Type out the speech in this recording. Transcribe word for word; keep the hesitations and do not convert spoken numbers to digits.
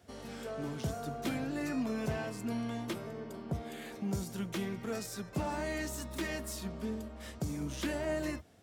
Может, и были мы разными, но с другим просыпаясь, ответь себе, неужели